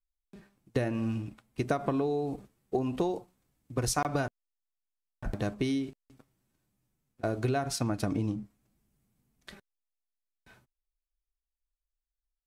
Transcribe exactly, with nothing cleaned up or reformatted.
dan kita perlu untuk bersabar menghadapi uh, gelar semacam ini.